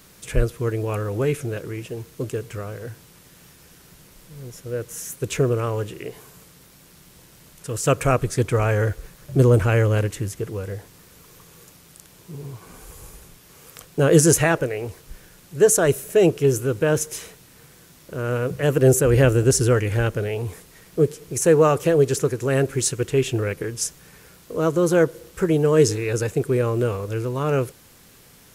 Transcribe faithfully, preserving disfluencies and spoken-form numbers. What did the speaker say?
transporting water away from that region will get drier. And so that's the terminology. So subtropics get drier, middle and higher latitudes get wetter. Now, is this happening? This, I think, is the best uh, evidence that we have that this is already happening. We can say, well, can't we just look at land precipitation records? Well, those are pretty noisy, as I think we all know. There's a lot of